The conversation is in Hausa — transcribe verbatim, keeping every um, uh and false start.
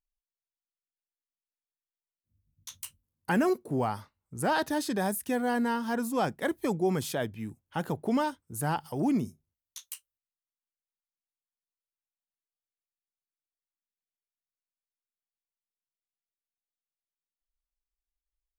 A nan kuwa, za a tashi da hasken rana har zuwa ƙarfe goma sha biyu, haka kuma za a wuni.